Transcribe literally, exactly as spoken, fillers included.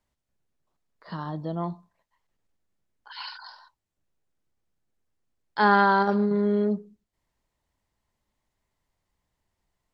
cadono. Ehm,